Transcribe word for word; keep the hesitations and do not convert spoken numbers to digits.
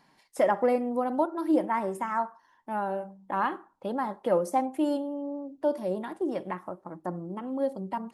sợ đọc lên Voldemort nó hiện ra thì sao. Ờ, đó thế mà kiểu xem phim tôi thấy nó chỉ diễn đạt khoảng, khoảng tầm năm mươi phần trăm